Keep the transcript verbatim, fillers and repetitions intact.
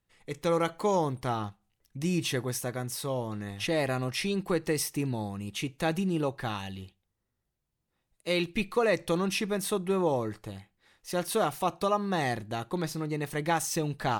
e te lo racconta. Dice questa canzone: c'erano cinque testimoni, cittadini locali, e il piccoletto non ci pensò due volte, si alzò e ha fatto la merda come se non gliene fregasse un cazzo.